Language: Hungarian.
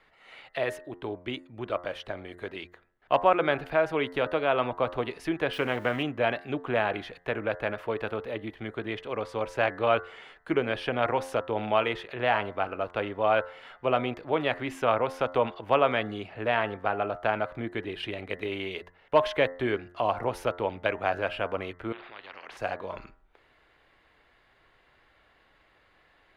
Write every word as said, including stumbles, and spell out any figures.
Ez utóbbi Budapesten működik. A parlament felszólítja a tagállamokat, hogy szüntessenek be minden nukleáris területen folytatott együttműködést Oroszországgal, különösen a Rosatommal és leányvállalataival, valamint vonják vissza a Rosatom valamennyi leányvállalatának működési engedélyét. Paks kettő a Rosatom beruházásában épül Magyarországon.